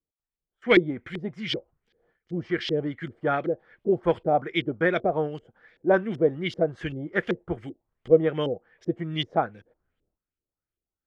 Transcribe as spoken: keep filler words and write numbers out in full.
Soyez plus exigeant. Vous cherchez un véhicule fiable, confortable et de belle apparence. La nouvelle Nissan Sunny est faite pour vous. Premièrement, c'est une Nissan